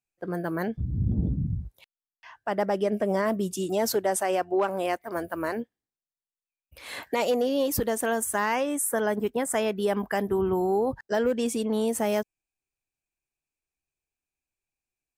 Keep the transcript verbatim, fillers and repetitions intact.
teman-teman. Pada bagian tengah bijinya sudah saya buang ya teman-teman. Nah, ini sudah selesai. Selanjutnya saya diamkan dulu. Lalu di sini saya